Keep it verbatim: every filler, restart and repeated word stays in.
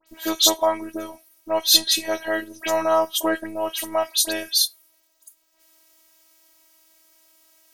I felt so angry though. Rob thinks he had heard the drone out scraping notes from Matt Staves.